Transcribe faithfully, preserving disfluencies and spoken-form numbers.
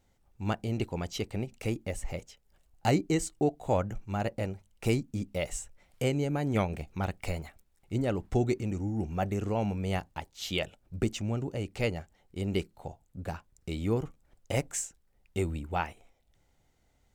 ma indiko machiegni K S H. I S O code mar en K E S. En ema nyonge mar Kenya. Inyalo poge e ndururu madirom mia achiel. Bech mwandu ei Kenya indiko ga e yor X ewi Y.